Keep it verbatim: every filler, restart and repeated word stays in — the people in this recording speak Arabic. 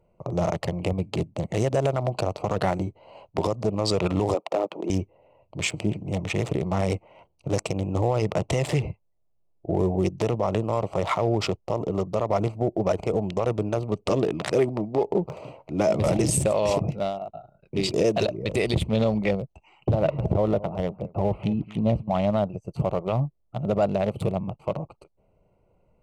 لا كان جامد جدا، هي ده اللي انا ممكن اتفرج عليه بغض النظر اللغة بتاعته ايه. مش يعني مش هيفرق معايا. لكن ان هو يبقى تافه و- ويتضرب عليه نار فيحوش الطلق اللي اتضرب عليه في بقه وبعد كده يقوم ضارب الناس بالطلق اللي خارج من بقه. لا بتحس معلش. اه لا مش دي قادر لا يعني. بتقلش منهم جامد. لا لا بس هقول لك على حاجه بجد، هو في في ناس معينه اللي تتفرج لها. انا ده بقى اللي عرفته لما اتفرجت.